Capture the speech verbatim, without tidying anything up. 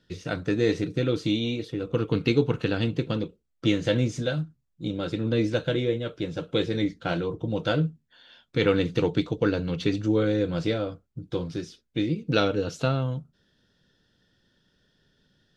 Pues, antes de decírtelo, sí, estoy de acuerdo contigo porque la gente cuando piensa en isla, y más en una isla caribeña, piensa pues en el calor como tal, pero en el trópico por las noches llueve demasiado. Entonces, pues, sí, la verdad está,